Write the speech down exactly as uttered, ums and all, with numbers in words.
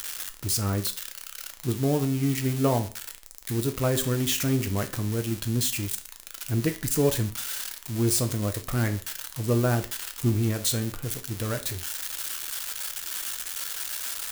Besides, it was more than usually long. It was a place where any stranger might come readily to mischief, and Dick bethought him, with something like a pang, of the lad whom he had so imperfectly directed.